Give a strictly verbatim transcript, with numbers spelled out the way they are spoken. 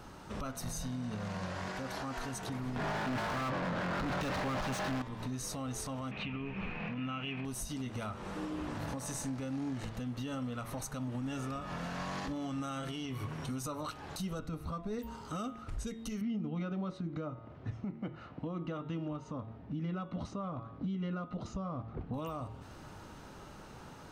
pas de soucis, euh, quatre-vingt-treize kilos, on frappe, plus de quatre-vingt-treize kilos, donc les cent et cent vingt kilos, on arrive aussi les gars. Francis Ngannou, je t'aime bien, mais la force camerounaise là, on arrive. Tu veux savoir qui va te frapper, hein? C'est Kevin, regardez-moi ce gars. Regardez-moi ça, il est là pour ça, il est là pour ça, voilà.